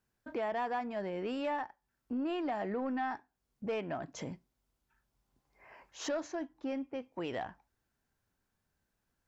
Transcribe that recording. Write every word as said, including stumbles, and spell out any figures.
No te hará daño de día, ni la luna de noche. Yo soy quien te cuida.